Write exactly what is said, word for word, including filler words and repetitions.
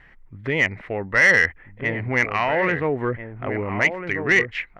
Then forbear, and when all is over, I will make thee rich.